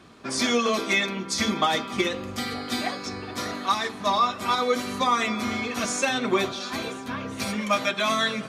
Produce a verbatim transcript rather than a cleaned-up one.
To look into my kit, I thought I would find me a sandwich, but the darn